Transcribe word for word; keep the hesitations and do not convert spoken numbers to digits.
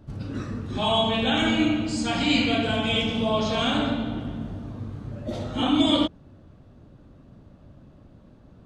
کاملا صحیح و دقیق باشند، اما